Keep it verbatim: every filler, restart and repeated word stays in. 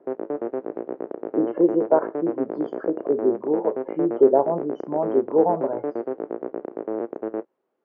Il faisait partie du district de Bourg puis de l'arrondissement de Bourg-en-Bresse.